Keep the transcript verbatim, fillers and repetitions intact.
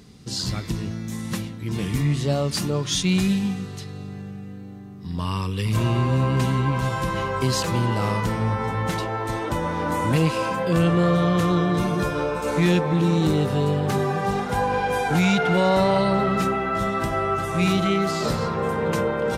zakte, wie me u zelfs nog ziet. Maar alleen is Miland mich immer gebleven. Wie het was, wie het is.